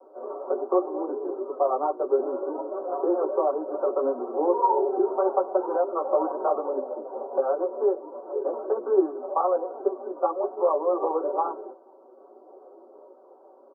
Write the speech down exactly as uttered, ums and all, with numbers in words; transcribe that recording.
para que todos os municípios do Paraná até dois mil e vinte tenham sua rede de tratamento de esgoto. Isso vai impactar direto na saúde de cada município. É, a, gente, a gente sempre fala, a gente tem que dar muito valor, valorizar